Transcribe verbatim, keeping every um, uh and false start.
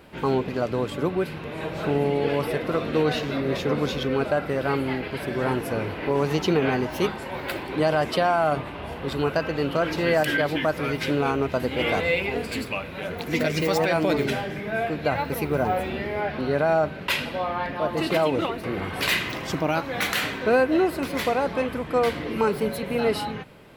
Am oprit la două șuruburi, cu o sectură cu două șuruburi și jumătate eram cu siguranță. O zecime mi-a lipsit, iar acea jumătate de întoarcere aș fi avut patru zecimi la nota de plecare. Adică ați fost pe podium? Da, cu siguranță. Era poate și aur. Supărat? Nu sunt supărat pentru că m-am simțit bine și